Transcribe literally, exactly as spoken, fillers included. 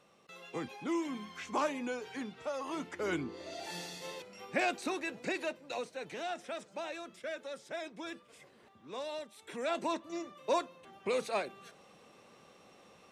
Und nun Schweine in Perücken. Herzogin Pinkerton aus der Grafschaft Mayo Cheddar Sandwich, Lord Scrappleton und plus eins.